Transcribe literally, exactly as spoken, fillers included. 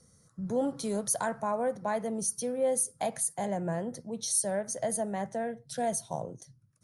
Boom tubes are powered by the mysterious X element, which serves as a matter threshold.